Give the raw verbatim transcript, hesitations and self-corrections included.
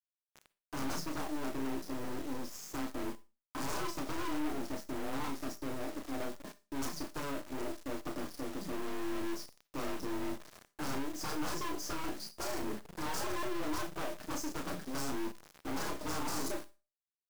Um, this was at like nineteen ninety-seven. I was actually very interested in really interested in the kind of the support unit for capacity between and building. Um, so it wasn't so much then. And I remember in that book, this is the book Run, and that, that was